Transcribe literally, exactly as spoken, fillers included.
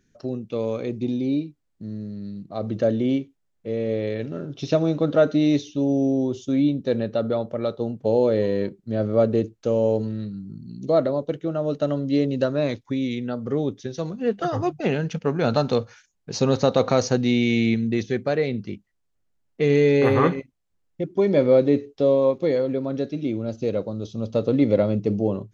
appunto è di lì, mh, abita lì. E non- ci siamo incontrati su, su internet, abbiamo parlato un po' e mi aveva detto, mh, guarda, ma perché una volta non vieni da me qui in Abruzzo? Insomma, io ho detto, ah, va bene, non c'è problema, tanto sono stato a casa di- dei suoi parenti. Ah, E, e poi mi aveva detto, poi li ho mangiati lì una sera quando sono stato lì, veramente buono.